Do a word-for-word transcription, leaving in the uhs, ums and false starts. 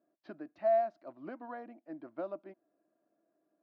to the task of liberating and developing